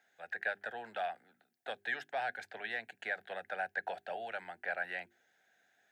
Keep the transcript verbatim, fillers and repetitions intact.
Te käytte rundaa. Te olette just vähän aikaa ollut jenkkikiertueella, te lähdette kohta uudemman kerran jenk.